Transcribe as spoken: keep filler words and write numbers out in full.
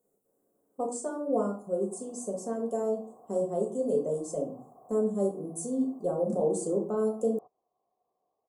學生話佢知石山街係喺堅尼地城，但係唔知有冇小巴經。